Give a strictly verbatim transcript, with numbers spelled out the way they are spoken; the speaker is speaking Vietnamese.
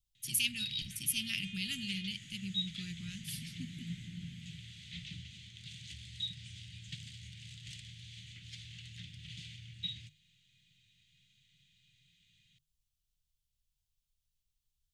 Chị xem được, chị xem lại được mấy lần liền đấy, tại vì buồn cười quá.